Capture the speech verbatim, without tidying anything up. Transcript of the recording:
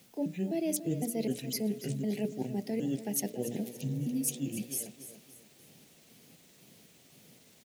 Cumplió varias penas de reclusión en el reformatorio de Pasacuaro, en ese país.